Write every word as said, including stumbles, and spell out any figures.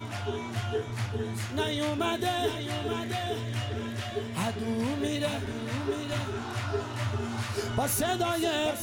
Nayomade, Adumira, Passedoye.